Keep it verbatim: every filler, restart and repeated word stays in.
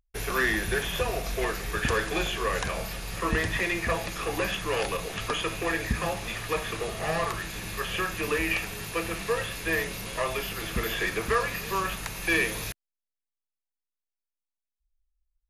Three, they're so important for triglyceride health, for maintaining healthy cholesterol levels, for supporting healthy, flexible arteries, for circulation. But the first thing our listener is going to say, the very first thing